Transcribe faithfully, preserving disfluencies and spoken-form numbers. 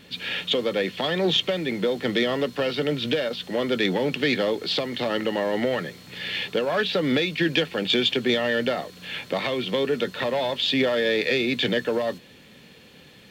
so that a final spending bill can be on the president's desk, one that he won't veto, sometime tomorrow morning. There are some major differences to be ironed out. The House voted to cut off C I A aid to Nicaragua.